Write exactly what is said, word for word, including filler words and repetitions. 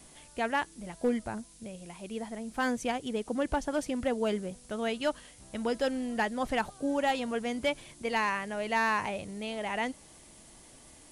que habla de la culpa, de las heridas de la infancia y de cómo el pasado siempre vuelve. Todo ello envuelto en la atmósfera oscura y envolvente de la novela eh, negra.